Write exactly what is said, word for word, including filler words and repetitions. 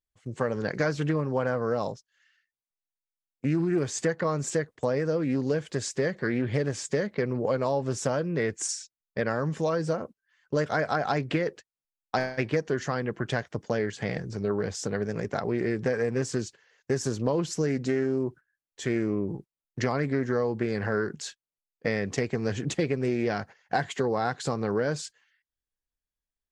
in front of the net. Guys are doing whatever else. You do a stick on stick play though. You lift a stick or you hit a stick, and and all of a sudden it's an arm flies up. Like I I, I get I get they're trying to protect the players' hands and their wrists and everything like that. We that, and this is this is mostly due to Johnny Gaudreau being hurt and taking the taking the uh, extra wax on the wrist.